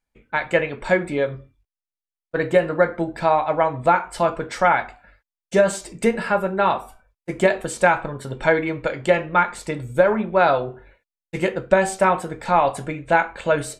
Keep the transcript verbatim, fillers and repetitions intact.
at getting a podium. But again, the Red Bull car around that type of track just didn't have enough to get Verstappen onto the podium. But again, Max did very well to get the best out of the car to be that close